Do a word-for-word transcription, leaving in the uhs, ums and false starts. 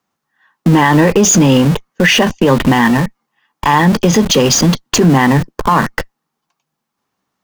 Manor is named for Sheffield Manor and is adjacent to Manor Park.